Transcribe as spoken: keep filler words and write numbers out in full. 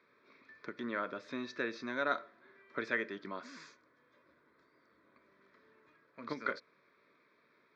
時には脱線したりしながら掘り下げていきます。今回